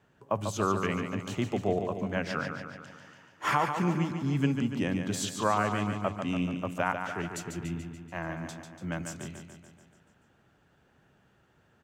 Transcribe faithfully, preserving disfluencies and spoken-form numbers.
observing, and capable of measuring. How can we even begin describing a being of that creativity and immensity?